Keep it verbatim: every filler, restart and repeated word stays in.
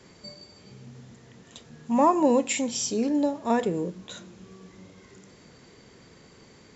мама очень сильно орет